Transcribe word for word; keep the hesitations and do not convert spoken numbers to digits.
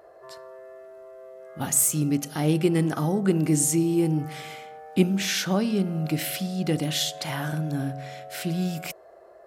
was sie mit eigenen Augen gesehen, im scheuen Gefieder der Sterne fliegt